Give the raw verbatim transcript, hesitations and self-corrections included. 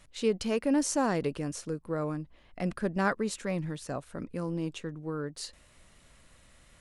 She had taken a side against Luke Rowan and could not restrain herself from ill-natured words.